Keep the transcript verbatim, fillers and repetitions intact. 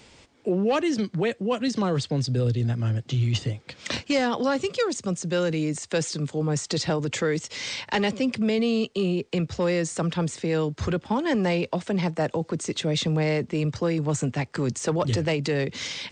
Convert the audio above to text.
What is what is my responsibility in that moment, do you think? Yeah, well, I think your responsibility is first and foremost to tell the truth. And I think many employers sometimes feel put upon, and they often have that awkward situation where the employee wasn't that good. So what yeah. do they do?